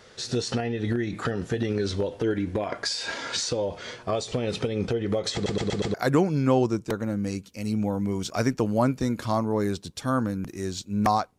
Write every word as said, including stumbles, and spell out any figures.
This ninety degree crimp fitting is about thirty bucks. So I was planning on spending thirty bucks for the... I don't know that they're going to make any more moves. I think the one thing Conroy is determined is not